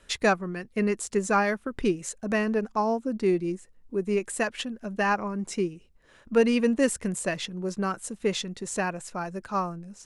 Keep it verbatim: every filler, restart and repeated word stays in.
government, in its desire for peace, abandoned all the duties with the exception of that on tea, but even this concession was not sufficient to satisfy the colonists.